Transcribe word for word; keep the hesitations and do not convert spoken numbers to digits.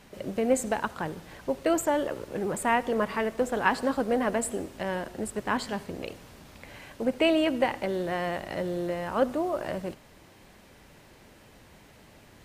بنسبة أقل، وبتوصل ساعات لمرحلة بتوصل عشان ناخد منها بس نسبة عشرة في المية، وبالتالي يبدأ العضو في